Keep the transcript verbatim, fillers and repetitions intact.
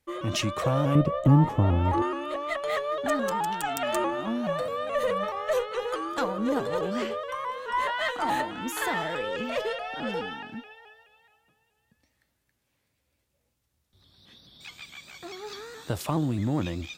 And she cried and cried. Oh, no. Oh, I'm sorry. Mm. The following morning,